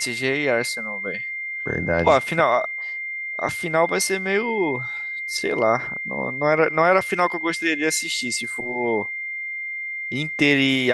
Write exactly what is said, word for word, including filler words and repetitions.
P S G e Arsenal, velho. Pô, Verdade. a final, a, a final vai ser meio, sei lá, não, não era, não era a final que eu gostaria de assistir, se for Inter e